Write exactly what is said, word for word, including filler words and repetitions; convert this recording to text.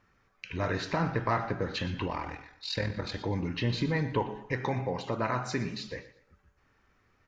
La restante parte percentuale, sempre secondo il censimento, è composta da razze miste.